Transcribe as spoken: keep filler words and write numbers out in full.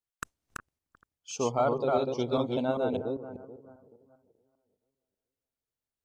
شوهر داره جدا که نداره.